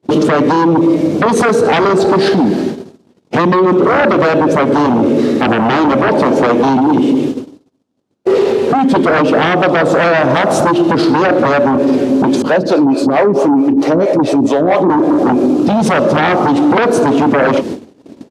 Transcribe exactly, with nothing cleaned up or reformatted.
wird vergehen, bis es alles geschieht. Himmel und Erde werden vergehen, aber meine Worte vergehen nicht. Hütet euch aber, dass euer Herz nicht beschwert werden mit Fressen und Saufen, mit täglichen Sorgen und dieser Tag nicht plötzlich über euch